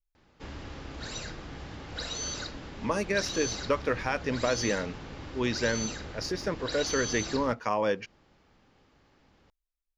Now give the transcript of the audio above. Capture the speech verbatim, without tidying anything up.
My guest is Doctor Hatem Bazian, who is an assistant professor at Zaytuna College